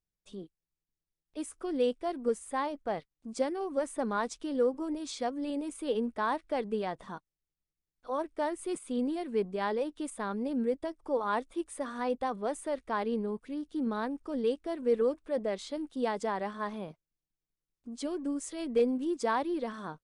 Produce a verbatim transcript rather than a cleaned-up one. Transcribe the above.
थी। इसको लेकर गुस्साए पर जनों व समाज के लोगों ने शव लेने से इनकार कर दिया था और कल से सीनियर विद्यालय के सामने मृतक को आर्थिक सहायता व सरकारी नौकरी की मांग को लेकर विरोध प्रदर्शन किया जा रहा है, जो दूसरे दिन भी जारी रहा।